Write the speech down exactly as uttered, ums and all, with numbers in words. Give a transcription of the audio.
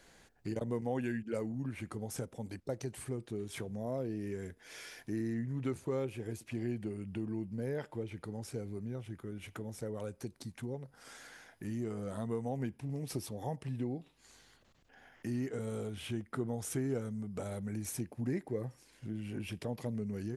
Et à un moment, il y a eu de la houle, j'ai commencé à prendre des paquets de flotte euh, sur moi et, euh, et une ou deux fois, j'ai respiré de, de l'eau de mer, quoi. J'ai commencé à vomir, j'ai co- j'ai commencé à avoir la tête qui tourne et euh, à un moment, mes poumons se sont remplis d'eau et euh, j'ai commencé à me, bah, à me laisser couler, quoi. J- J'étais en train de me noyer.